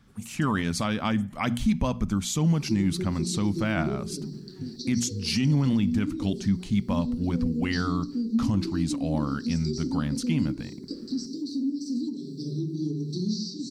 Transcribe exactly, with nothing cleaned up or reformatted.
curious. I, I I keep up, but there's so much news coming so fast. It's genuinely difficult to keep up with where countries are in the grand scheme of things.